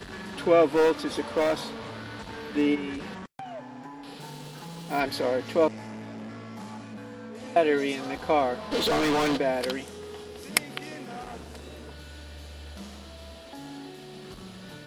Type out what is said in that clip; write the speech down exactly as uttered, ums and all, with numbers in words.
twelve volts is across the, I'm sorry, twelve battery in the car. There's only one battery.